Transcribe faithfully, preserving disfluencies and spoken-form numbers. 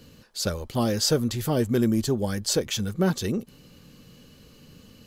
So apply a seventy-five millimeter wide section of matting